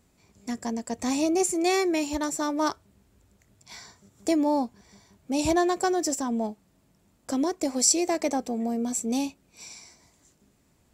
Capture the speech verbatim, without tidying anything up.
なかなか大変ですね、メンヘラさんは。でもメンヘラな彼女さんも構ってほしいだけだと思いますね。